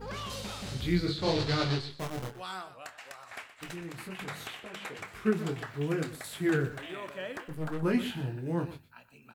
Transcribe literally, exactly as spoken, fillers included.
Jesus calls God his Father. Wow. wow, wow. We're getting such a special, privileged glimpse here. Are you okay? Of a relational warmth. I think my